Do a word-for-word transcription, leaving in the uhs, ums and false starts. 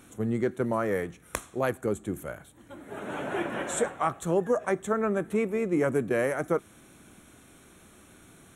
When you get to my age, life goes too fast. So, October, I turned on the T V the other day. I thought,